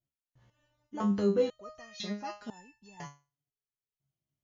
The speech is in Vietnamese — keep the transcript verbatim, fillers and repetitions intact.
lòng từ bi của ta sẽ phát khởi và